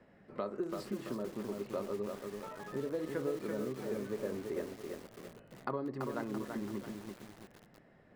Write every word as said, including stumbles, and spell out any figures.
praat. Es ist viel schlimmer als ein Todesblatt. Also, entweder werde ich verwirrt oder nicht, dann wird er nicht sehen. Aber mit dem Gedanken muss ich nicht.